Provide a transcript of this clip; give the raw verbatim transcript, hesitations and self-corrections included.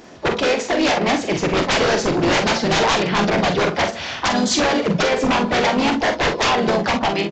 Porque este viernes el secretario de Seguridad Nacional, Alejandro Mayorkas, anunció el desmantelamiento total de un campamento